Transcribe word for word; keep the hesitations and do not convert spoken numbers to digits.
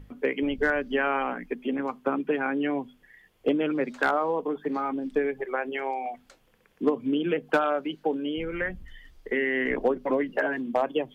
técnica ya que tiene bastantes años en el mercado, aproximadamente desde el año dos mil está disponible. Eh, hoy por hoy ya en varias